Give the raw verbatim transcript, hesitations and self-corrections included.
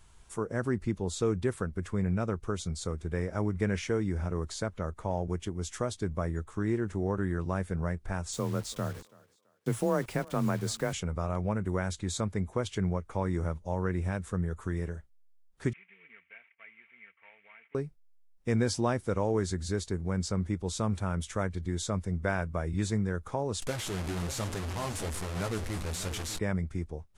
For every people so different between another person. So today I would gonna show you how to accept our call, which it was trusted by your Creator to order your life in right path. So let's start it. Before I kept on my discussion about, I wanted to ask you something. Question: what call you have already had from your Creator? Could you do your best by using your call wisely? In this life that always existed, when some people sometimes tried to do something bad by using their call, especially doing something harmful for another people, such as scamming people,